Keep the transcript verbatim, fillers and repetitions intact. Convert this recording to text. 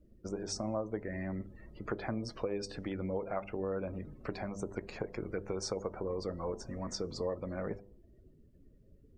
His son loves the game. He pretends plays to be the moat afterward, and he pretends that the that the sofa pillows are moats, and he wants to absorb them and everything.